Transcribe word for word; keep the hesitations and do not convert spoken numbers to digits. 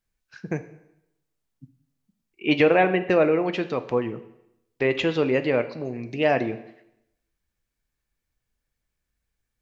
Y yo realmente valoro mucho tu apoyo. De hecho, solía llevar como un diario.